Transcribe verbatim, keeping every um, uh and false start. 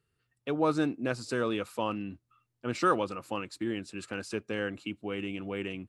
it wasn't necessarily a fun, I mean, sure, it wasn't a fun experience to just kind of sit there and keep waiting and waiting.